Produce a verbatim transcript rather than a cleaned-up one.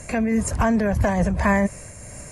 Companies under a thousand pounds.